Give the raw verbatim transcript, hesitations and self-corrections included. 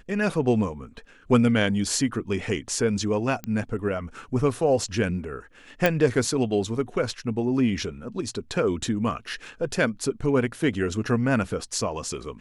Ineffable moment, when the man you secretly hate sends you a Latin epigram with a false gender, hendecasyllables with a questionable elision, at least a toe too much, attempts at poetic figures which are manifest solecism.